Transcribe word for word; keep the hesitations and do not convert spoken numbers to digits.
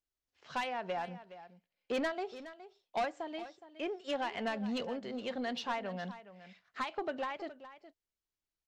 freier werden. Innerlich, Innerlich äußerlich, äußerlich, in ihrer Energie und in ihren Entscheidungen. Heiko begleitet